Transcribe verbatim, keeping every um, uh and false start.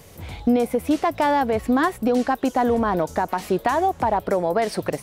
necesita cada vez más de un capital humano capacitado para promover su crecimiento.